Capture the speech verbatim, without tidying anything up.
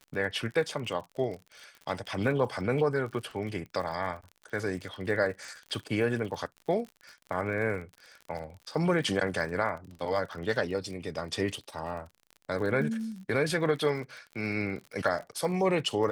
내가 줄 때 참 좋았고, 아, 근데 받는 거 받는 거대로 또 좋은 게 있더라. 그래서 이게 관계가 좋게 이어지는 것 같고, 나는 어, 선물이 중요한 게 아니라 너와 관계가 이어지는 게 난 제일 좋다. 라고 이런 음. 이런 식으로 좀 음, 그러니까 선물을 줘,